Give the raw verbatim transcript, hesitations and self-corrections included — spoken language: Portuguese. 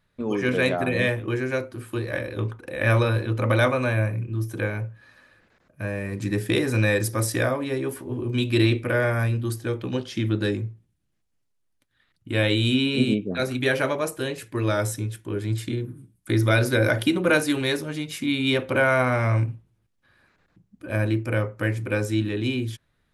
Hoje eu Indústria já já, entrei, né? é, hoje eu já fui, é, eu, ela, eu trabalhava na indústria é, de defesa, né, aeroespacial, e aí eu, fu- eu migrei para a indústria automotiva daí. E aí, Liga. assim, viajava bastante por lá, assim, tipo, a gente fez vários, via- aqui no Brasil mesmo, a gente ia para ali para perto de Brasília ali,